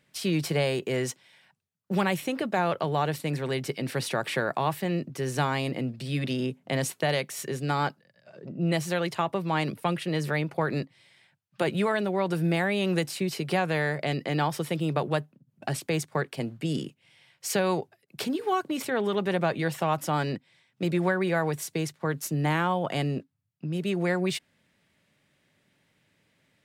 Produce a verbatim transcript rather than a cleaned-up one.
to you today is, when I think about a lot of things related to infrastructure, often design and beauty and aesthetics is not necessarily top of mind. Function is very important. But you are in the world of marrying the two together and, and also thinking about what a spaceport can be. So can you walk me through a little bit about your thoughts on maybe where we are with spaceports now and maybe where we should